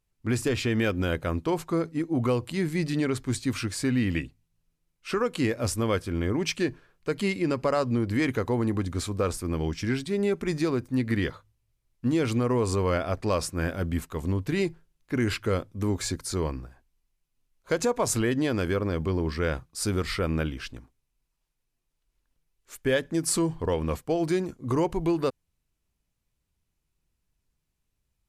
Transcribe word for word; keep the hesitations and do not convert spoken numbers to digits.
Блестящая медная окантовка и уголки в виде нераспустившихся лилий. Широкие основательные ручки, такие и на парадную дверь какого-нибудь государственного учреждения приделать не грех. Нежно-розовая атласная обивка внутри, крышка двухсекционная. Хотя последнее, наверное, было уже совершенно лишним. В пятницу, ровно в полдень, гроб был до...